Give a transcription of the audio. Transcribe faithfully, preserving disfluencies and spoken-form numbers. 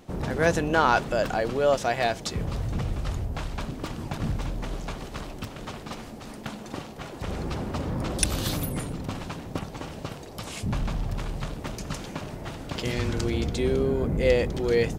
I'd rather not, but I will if I have to. Can we do it with